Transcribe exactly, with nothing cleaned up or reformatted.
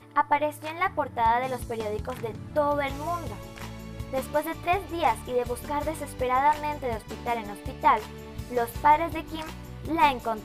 apareció en la portada de los periódicos de todo el mundo. Después de tres días y de buscar desesperadamente de hospital en hospital, los padres de Kim la encontraron.